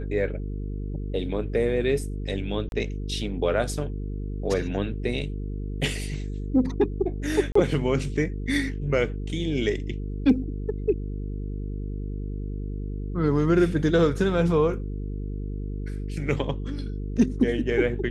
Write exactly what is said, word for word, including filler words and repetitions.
Tierra. El monte Everest, el monte Chimborazo o el monte o el monte McKinley. ¿Me vuelve a repetir las opciones, por favor? No, ya, ya la escuché.